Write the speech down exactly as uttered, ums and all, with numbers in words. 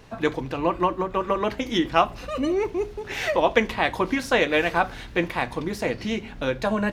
เดี๋ยวผมจะลดลดลดลดลดลดให้อีกครับบอกว่าเป็นแขกคนพิเศษเลยนะครับเป็นแขกคนพิเศษที่เออเจ้าหน้า